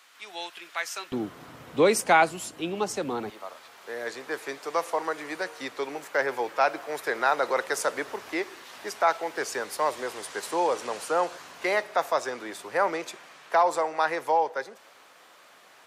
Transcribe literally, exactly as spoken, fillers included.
e o outro em Paysandu. Dois casos em uma semana. É, a gente defende toda a forma de vida aqui. Todo mundo fica revoltado e consternado, agora quer saber por que está acontecendo. São as mesmas pessoas? Não são? Quem é que está fazendo isso? Realmente causa uma revolta. A gente...